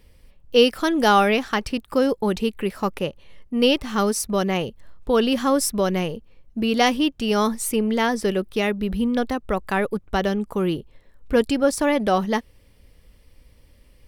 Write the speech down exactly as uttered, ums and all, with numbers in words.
এইখন গাঁৱৰে ষাঠিতকৈও অধিক কৃষকে নেট হাউচ বনাই পলী হাউচ বনাই বিলাহী তিয়ঁহ ছিমলা জলকীয়াৰ বিভিন্নটা প্ৰকাৰ উৎপাদন কৰি প্ৰতি বছৰে দহ লাখ